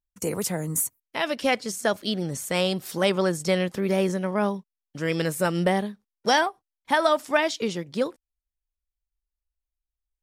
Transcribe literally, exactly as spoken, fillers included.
Day returns. Ever catch yourself eating the same flavorless dinner three days in a row? Dreaming of something better? Well, HelloFresh is your guilt